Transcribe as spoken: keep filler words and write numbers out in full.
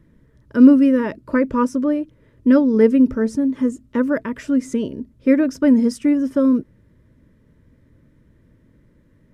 A movie that, quite possibly, no living person has ever actually seen. Here to explain the history of the film